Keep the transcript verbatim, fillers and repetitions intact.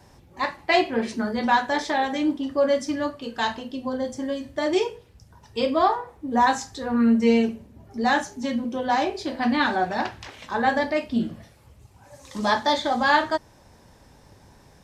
একটাই প্রশ্ন যে বাতাস সারাদিন কি করেছিল, কে কাকে কি বলেছিল ইত্যাদি, এবং লাস্ট যে লাস্ট যে দুটো লাইন সেখানে আলাদা, আলাদাটা কি? বাতাস সবার